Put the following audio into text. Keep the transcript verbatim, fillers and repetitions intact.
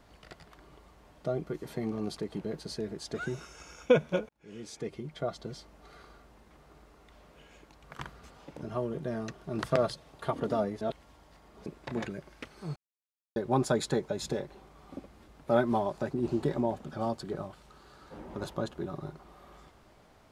Don't put your finger on the sticky bit to see if it's sticky. It is sticky, trust us. And hold it down, and the first couple of days, wiggle it. Once they stick, they stick. They don't mark, they can, you can get them off, but they're hard to get off. But they're supposed to be like that.